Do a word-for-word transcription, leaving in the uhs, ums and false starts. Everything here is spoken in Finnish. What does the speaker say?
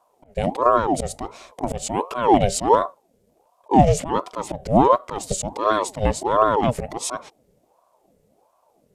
Valtion turvaamisesta professori Kennedy sanoi, Yhdysvallat kasvatti voimakkaasti sotilaallista läsnäoloaan Afrikassa